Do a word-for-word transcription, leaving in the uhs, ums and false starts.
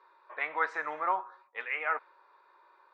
Tengo ese número, el A R